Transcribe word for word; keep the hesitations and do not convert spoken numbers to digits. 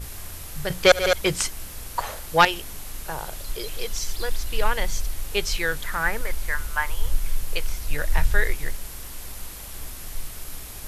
but then it's quite, uh, it's, let's be honest, it's your time, it's your money, it's your effort, your